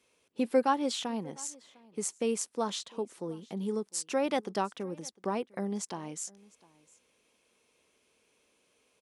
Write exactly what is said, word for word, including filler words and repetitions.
He forgot his shyness. His face flushed hopefully, and he looked straight at the doctor with his bright, earnest eyes.